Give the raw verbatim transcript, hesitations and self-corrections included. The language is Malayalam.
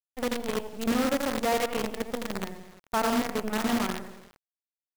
വിനോദസഞ്ചാര കേന്ദ്രത്തിൽ നിന്ന് പറന്ന വിമാനമാണ്.